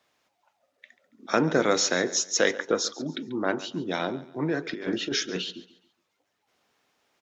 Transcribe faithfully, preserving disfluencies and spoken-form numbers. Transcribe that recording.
Andererseits zeigt das Gut in manchen Jahren unerklärliche Schwächen.